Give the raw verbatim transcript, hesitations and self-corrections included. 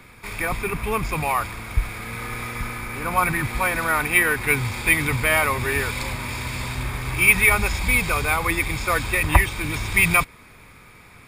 Get up to the plimsoll mark. You don't want to be playing around here because things are bad over here. Easy on the speed though, that way you can start getting used to just speeding up.